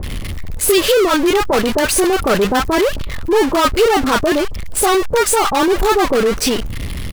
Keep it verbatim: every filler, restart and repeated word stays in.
ସେହି ମନ୍ଦିର ପରିଦର୍ଶନ କରିବା ପରେ ମୁଁ ଗଭୀର ଭାବରେ ସନ୍ତୋଷ ଅନୁଭବ କରୁଛି।